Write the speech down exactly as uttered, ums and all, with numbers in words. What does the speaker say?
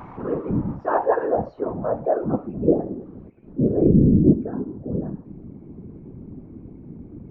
repensar la relación materno-filial y reivindica una